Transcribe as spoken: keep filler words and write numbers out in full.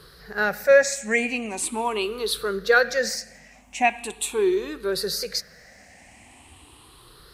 Our first reading this morning is from Judges chapter two, verses six.